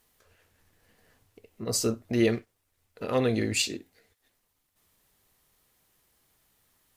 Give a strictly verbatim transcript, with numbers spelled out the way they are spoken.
Nasıl diyeyim? Onun gibi bir şey.